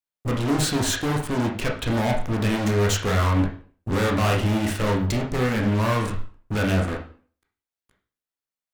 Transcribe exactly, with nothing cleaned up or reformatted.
but Lucy skillfully kept him off the dangerous ground, whereby he fell deeper in love than ever.